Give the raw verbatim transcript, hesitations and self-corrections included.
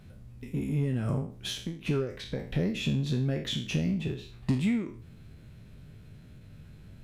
you know, speak your expectations and make some changes. Did you